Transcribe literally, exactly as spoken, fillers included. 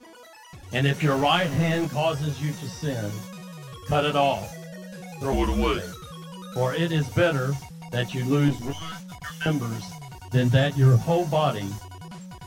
And if your right hand causes you to sin, cut it off. Throw it away. For it is better that you lose one of your members than that your whole body